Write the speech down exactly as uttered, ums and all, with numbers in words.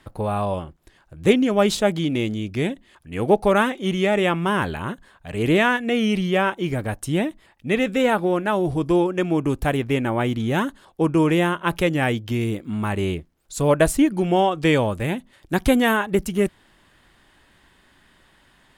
kwao. Thĩinĩ wa icagi-inĩ nyingĩ nĩ ũgũkora iria rĩa Mala rĩrĩa nĩ iria igagatie nĩ rĩthĩagwo na ũhũthũ nĩ mũndũ ũtarĩ thĩna wa iria, ũndũ ũrĩa Akenya aingĩ marĩ. Soda ci ngumo thĩ yothe na Kenya ndĩtigĩte